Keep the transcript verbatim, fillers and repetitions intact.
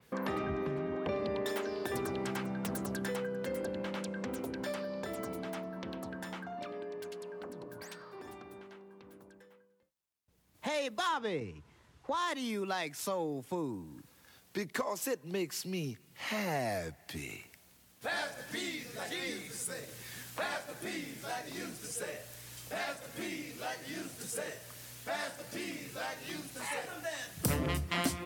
Hey, Bobby, why do you like soul food? Because it makes me happy. Pass the peas like you used to say. Pass the peas like you used to say. Pass the peas like you used to say. Pass the peas like you used to say.